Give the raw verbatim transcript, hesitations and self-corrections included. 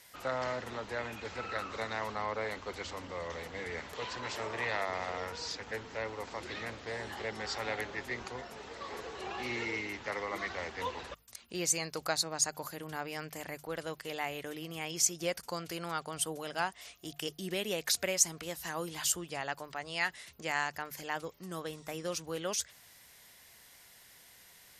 Está relativamente cerca, en tren a una hora y en coche son dos horas y media. En coche me saldría setenta euros fácilmente, en tren me sale a veinticinco y tardo la mitad de tiempo. Y si en tu caso vas a coger un avión, te recuerdo que la aerolínea EasyJet continúa con su huelga y que Iberia Express empieza hoy la suya. La compañía ya ha cancelado noventa y dos vuelos